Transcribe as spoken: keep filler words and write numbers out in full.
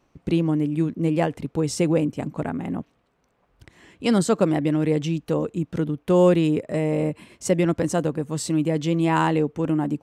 primo, negli, negli altri poi seguenti ancora meno. Io non so come abbiano reagito i produttori, eh, se abbiano pensato che fosse un'idea geniale oppure una di